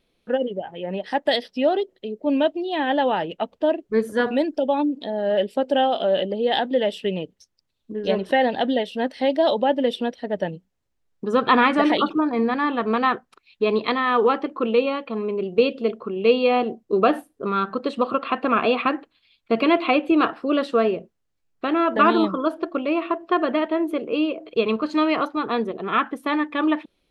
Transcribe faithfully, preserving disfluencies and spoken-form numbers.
قرري بقى، يعني حتى اختيارك يكون مبني على وعي اكتر بالظبط. من طبعا آه، الفترة آه، اللي هي قبل العشرينات. يعني بالظبط. فعلا قبل العشرينات حاجة وبعد العشرينات حاجة تانية. بالظبط، انا عايزه ده اقول لك حقيقي. اصلا ان انا لما انا يعني انا وقت الكليه كان من البيت للكليه وبس، ما كنتش بخرج حتى مع اي حد، فكانت حياتي مقفوله شويه. فانا بعد ما تمام. خلصت كليه حتى بدات انزل ايه، يعني ما كنتش ناويه اصلا انزل، انا قعدت سنه كامله